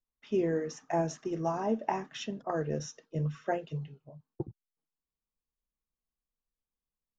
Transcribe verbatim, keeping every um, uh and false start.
appears as the live-action artist in Frankendoodle.